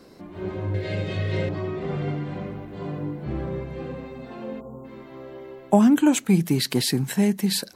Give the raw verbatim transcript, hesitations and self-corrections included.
Ο Άγγλος ποιητής και συνθέτης